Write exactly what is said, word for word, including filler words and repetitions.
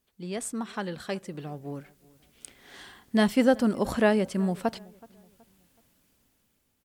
ليسمح للخيط بالعبور. نافذة أخرى يتم فتح